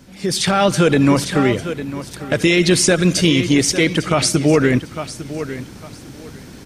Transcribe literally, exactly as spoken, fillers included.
His childhood in North Korea. At the age of seventeen, he escaped across the border.